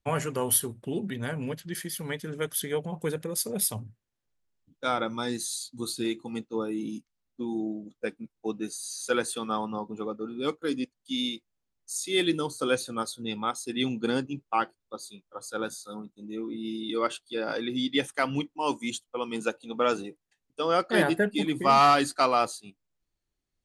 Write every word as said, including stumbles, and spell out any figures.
não ajudar o seu clube, né, muito dificilmente ele vai conseguir alguma coisa pela seleção. Cara, mas você comentou aí do técnico poder selecionar ou não alguns jogadores. Eu acredito que se ele não selecionasse o Neymar, seria um grande impacto assim para a seleção, entendeu? E eu acho que ah, ele iria ficar muito mal visto, pelo menos aqui no Brasil. Então eu É, acredito até que ele porque vai escalar assim.